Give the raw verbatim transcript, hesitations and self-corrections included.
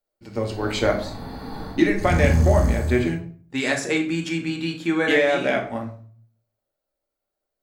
to those workshops. You didn't find that form yet, did you? The S A B G B D Q N A? Yeah, that one.